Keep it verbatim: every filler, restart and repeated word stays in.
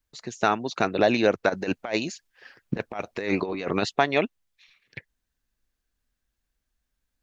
que estaban buscando la libertad del país de parte del gobierno español.